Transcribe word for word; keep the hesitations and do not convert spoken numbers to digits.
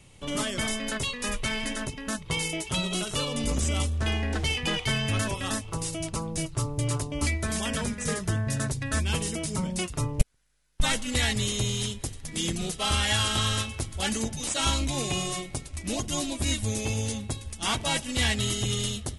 Ni mubaya kwa ndugu zangu, mutu mvivu hapa duniani